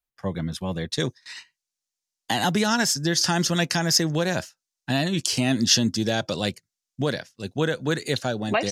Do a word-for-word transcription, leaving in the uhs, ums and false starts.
program as well there too. And I'll be honest, there's times when I kind of say, what if? And I know you can't and shouldn't do that, but like, what if? Like, what if, what if I went Life's